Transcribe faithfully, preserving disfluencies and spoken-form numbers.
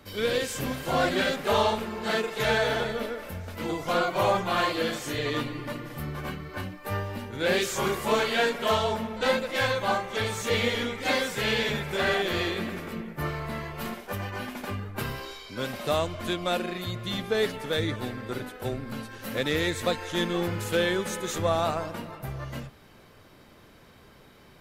Wees goed voor je dommertje, doe gewoon maar je zin. Wees goed voor je dommertje, want je zieltje zit erin. Mijn tante Marie die weegt tweehonderd pond en is wat je noemt veel te zwaar.